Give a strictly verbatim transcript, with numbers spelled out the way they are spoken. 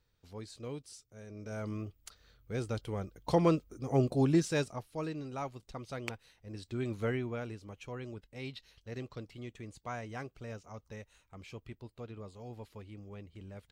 voice notes. And um, where's that one? Common Onkuli says, I've fallen in love with Thamsanqa and is doing very well. He's maturing with age. Let him continue to inspire young players out there. I'm sure people thought it was over for him when he left